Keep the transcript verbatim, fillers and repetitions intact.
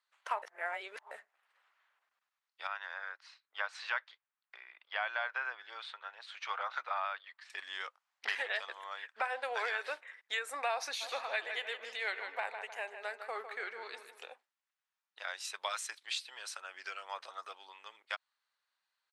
tatlı ya iyi bir de. Yani evet. Ya sıcak yerlerde de biliyorsun hani suç oranı daha yükseliyor. Ben de bu arada yazın daha suçlu hale gelebiliyorum. Ben de kendimden korkuyorum o yüzden. Ya işte bahsetmiştim ya sana, bir dönem Adana'da bulundum. Ya